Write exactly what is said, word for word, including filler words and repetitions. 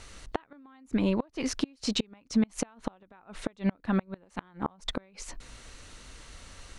That reminds me, what excuse did you make to Miss Southard about a Fredda not coming with us, Anne? Asked Grace.